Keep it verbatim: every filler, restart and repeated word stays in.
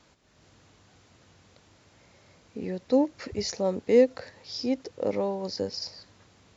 ютуб исламбек хит роузес